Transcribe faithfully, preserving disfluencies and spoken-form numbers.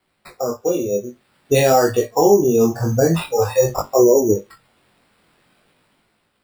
Albeit, they are the only unconventional hits along it.